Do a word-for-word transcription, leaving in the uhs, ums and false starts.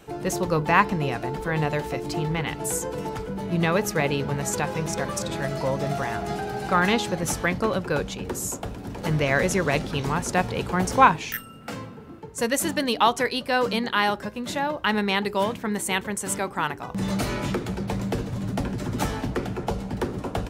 This will go back in the oven for another fifteen minutes. You know it's ready when the stuffing starts to turn golden brown. Garnish with a sprinkle of goat cheese. And there is your red quinoa stuffed acorn squash. So this has been the Alter Eco In-Aisle Cooking Show. I'm Amanda Gold from the San Francisco Chronicle.